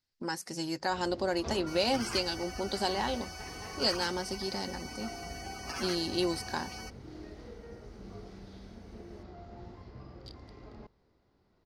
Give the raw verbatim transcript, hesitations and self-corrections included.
más que seguir trabajando por ahorita y ver si en algún punto sale algo. Y es nada más seguir adelante y, y buscar.